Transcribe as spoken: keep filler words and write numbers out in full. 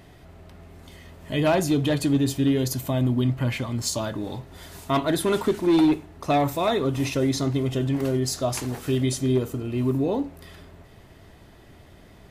Hey guys, the objective of this video is to find the wind pressure on the sidewall. Um, I just want to quickly clarify or just show you something which I didn't really discuss in the previous video for the leeward wall.